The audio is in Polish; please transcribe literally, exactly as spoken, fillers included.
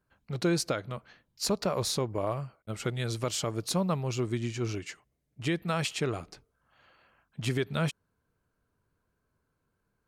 No to jest tak, no, co ta osoba, na przykład nie z Warszawy, co ona może wiedzieć o życiu? dziewiętnaście lat. dziewiętnaście